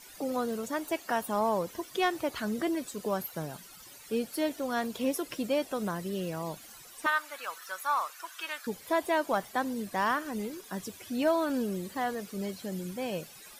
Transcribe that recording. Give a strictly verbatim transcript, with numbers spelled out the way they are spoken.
공원으로 산책 가서 토끼한테 당근을 주고 왔어요. 일주일 동안 계속 기대했던 날이에요. 사람들이 없어서 토끼를 독차지하고 왔답니다 하는 아주 귀여운 사연을 보내주셨는데